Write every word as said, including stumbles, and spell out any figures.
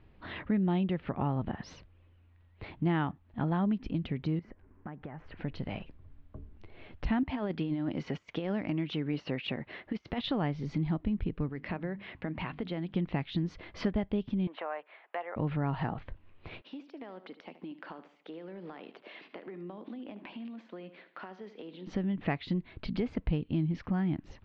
reminder for all of us. Now, allow me to introduce my guest for today. Tom Palladino is a scalar energy researcher who specializes in helping people recover from pathogenic infections so that they can enjoy better overall health. He's developed a technique called scalar light that remotely and painlessly causes agents of infection to dissipate in his clients.